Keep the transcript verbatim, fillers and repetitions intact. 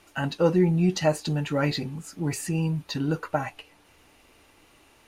and other New Testament writings were seen to look back.